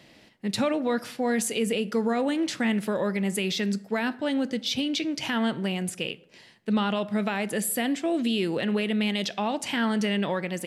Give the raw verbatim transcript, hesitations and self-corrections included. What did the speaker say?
The total workforce is a growing trend for organizations grappling with the changing talent landscape. The model provides a central view and way to manage all talent in an organization.